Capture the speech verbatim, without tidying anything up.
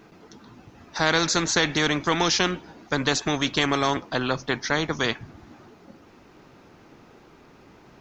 Harrelson said during promotion, "When this movie came along, I loved it right away".